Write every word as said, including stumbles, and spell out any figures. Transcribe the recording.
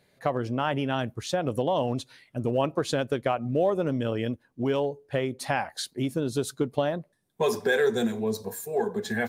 covers ninety-nine percent of the loans, and the one percent that got more than a million will pay tax. Ethan, is this a good plan? Well, it's better than it was before, but you have